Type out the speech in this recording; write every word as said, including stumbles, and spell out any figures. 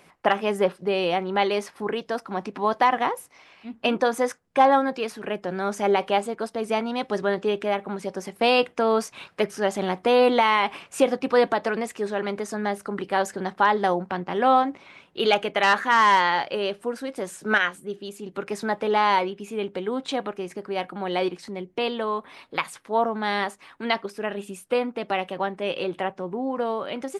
trajes de, de animales furritos como tipo botargas. Uh-huh. Entonces, cada uno tiene su reto, ¿no? O sea, la que hace cosplays de anime, pues bueno, tiene que dar como ciertos efectos, texturas en la tela, cierto tipo de patrones que usualmente son más complicados que una falda o un pantalón. Y la que trabaja eh, fursuits es más difícil porque es una tela difícil del peluche, porque tienes que cuidar como la dirección del pelo, las formas, una costura resistente para que aguante el trato duro. Entonces